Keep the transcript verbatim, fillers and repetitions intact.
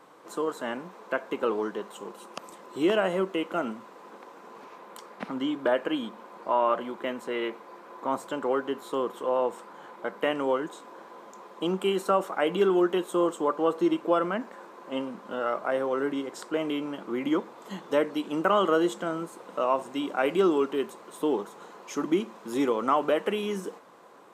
source and practical voltage source. Here I have taken the battery, or you can say constant voltage source of uh, ten volts. In case of ideal voltage source, what was the requirement? In uh, I have already explained in video that the internal resistance of the ideal voltage source should be zero. Now battery is